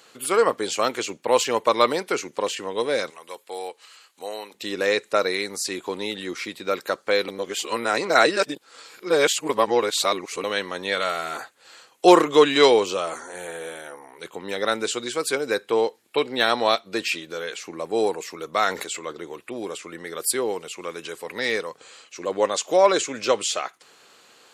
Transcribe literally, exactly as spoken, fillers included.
ma penso anche sul prossimo Parlamento e sul prossimo governo, dopo Monti, Letta, Renzi, Conigli usciti dal cappello che sono in aia di l'amore sallus in maniera orgogliosa eh, e con mia grande soddisfazione detto torniamo a decidere sul lavoro, sulle banche, sull'agricoltura, sull'immigrazione, sulla legge Fornero, sulla buona scuola e sul Jobs Act.